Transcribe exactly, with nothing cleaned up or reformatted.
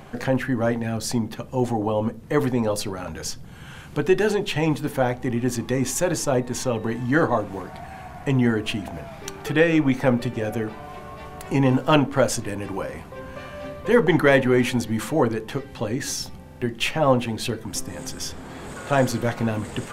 Our country right now seems to overwhelm everything else around us. But that doesn't change the fact that it is a day set aside to celebrate your hard work and your achievement. Today we come together in an unprecedented way. There have been graduations before that took place under challenging circumstances, times of economic depression.